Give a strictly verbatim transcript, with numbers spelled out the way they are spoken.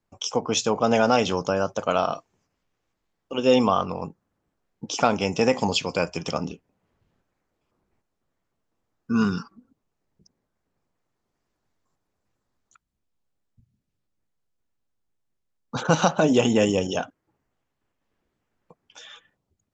帰国してお金がない状態だったから、それで今、あの、期間限定でこの仕事やってるって感じ。うん。いやいやいやいや。